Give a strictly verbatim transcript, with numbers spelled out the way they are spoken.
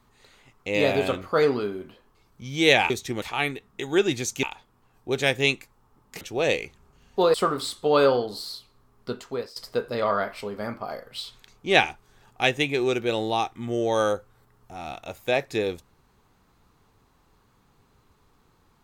And yeah, there's a prelude. Yeah, it's too much time. It really just gets, which I think, which way. Well, it sort of spoils the twist that they are actually vampires. Yeah, I think it would have been a lot more uh, effective